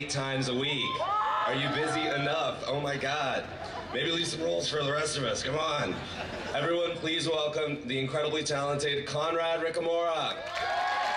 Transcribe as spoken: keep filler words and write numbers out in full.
times a week. Are you busy enough? Oh my God. Maybe leave some roles for the rest of us. Come on. Everyone, please welcome the incredibly talented Conrad Ricamora.